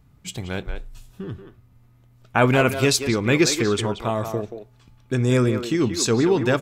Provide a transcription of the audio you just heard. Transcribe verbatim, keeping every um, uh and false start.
Interesting, mate. Hmm. I would not have guessed the Omega Sphere was more powerful than the alien cube, so we will definitely